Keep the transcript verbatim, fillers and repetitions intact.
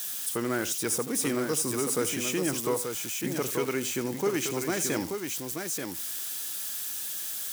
вспоминаешь те события, иногда создается ощущение, что Виктор Федорович Янукович, ну знаете,